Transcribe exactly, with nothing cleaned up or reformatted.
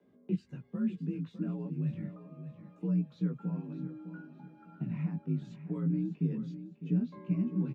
It's the first big snow of winter. Flakes are falling, and happy, squirming kids just can't wait.